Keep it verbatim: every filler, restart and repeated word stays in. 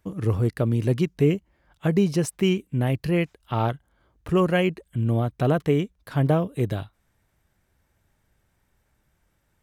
ᱨᱚᱦᱚᱭ ᱠᱟᱹᱢᱤ ᱞᱟᱹᱜᱤᱫᱛᱮ ᱟᱹᱰᱤ ᱡᱟᱹᱥᱛᱤ ᱱᱟᱭᱴᱨᱮᱴ ᱟᱨ ᱯᱷᱞᱳᱨᱟᱭᱤᱰ ᱱᱚᱣᱟ ᱛᱟᱞᱟᱛᱮᱭ ᱠᱷᱟᱸᱰᱟᱣ ᱮᱫᱟ ᱾